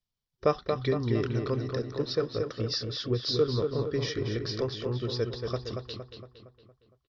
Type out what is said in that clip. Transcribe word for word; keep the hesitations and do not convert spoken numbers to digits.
Park Geun-hye, la candidate conservatrice, souhaite seulement empêcher l'extension de cette pratique.